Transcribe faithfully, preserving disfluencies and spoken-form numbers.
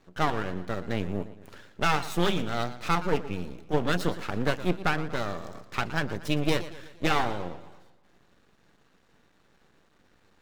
告人的内幕。那所以呢，它会比我们所谈的一般的谈判的经验要